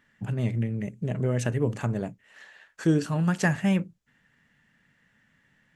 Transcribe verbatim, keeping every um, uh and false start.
แผนกหนึ่งเนี่ยเนี่ยบริษัทที่ผมทำเนี่ยแหละคือเขามักจะให้